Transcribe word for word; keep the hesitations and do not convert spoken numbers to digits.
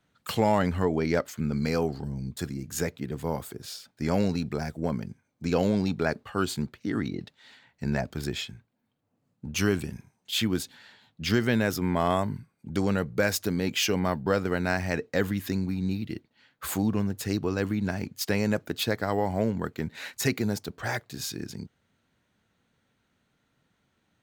clawing her way up from the mailroom to the executive office, the only black woman, the only black person, period, in that position. Driven. She was driven as a mom, doing her best to make sure my brother and I had everything we needed. Food on the table every night, staying up to check our homework and taking us to practices. And